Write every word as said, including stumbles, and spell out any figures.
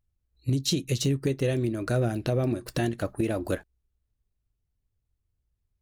Niki ekirikwetera amaino g'abantu abamwe kutandika kwiragura?